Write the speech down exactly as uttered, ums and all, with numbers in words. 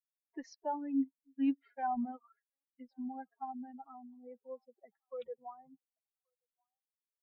The spelling Liebfraumilch is more common on labels of exported wines.